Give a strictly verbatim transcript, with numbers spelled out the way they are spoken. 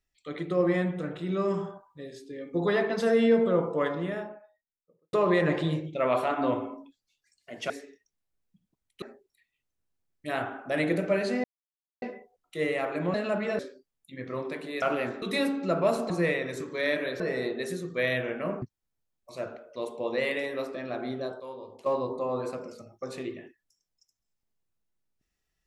Aquí todo bien, tranquilo, este, un poco ya cansadillo, pero por el día, todo bien aquí, trabajando. Mira, Dani, ¿qué te parece que hablemos de la vida? Y me pregunta aquí, tú tienes las bases de, de superhéroes, de, de ese superhéroe, ¿no? O sea, los poderes, vas a tener la vida, todo, todo, todo de esa persona. ¿Cuál sería?